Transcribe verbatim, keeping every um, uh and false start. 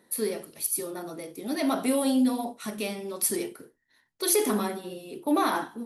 通訳が必要なのでっていうので、まあ、病院の派遣の通訳としてたまに、こう、まあ、